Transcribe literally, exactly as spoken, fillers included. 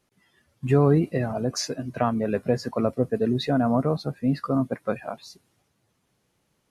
Joey e Alex, entrambi alle prese con la propria delusione amorosa, finiscono per baciarsi.